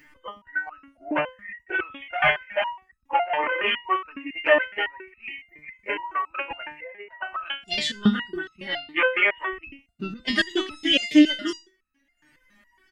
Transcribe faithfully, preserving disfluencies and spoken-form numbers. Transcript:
Es un nombre comercial. Yo pienso así. Entonces lo que hace Celia Cruz